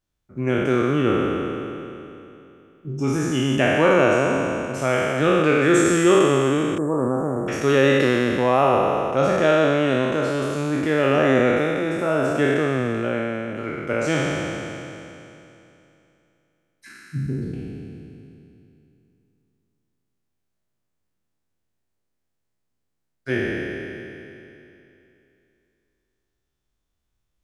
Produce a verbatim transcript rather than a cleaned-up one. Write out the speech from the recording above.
No te domino. Entonces, y te acuerdas, ¿no? O sea, yo, yo, yo, yo, yo bueno, estoy ahí que, wow, te vas a quedar dormido, no te asustas, no sé qué, ¿verdad? Y de repente estaba despierto en la recuperación. Sí.